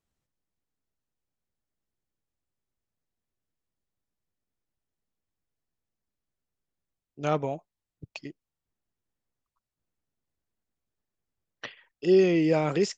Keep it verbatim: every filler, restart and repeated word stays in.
Ah bon, ok. Et il y a un risque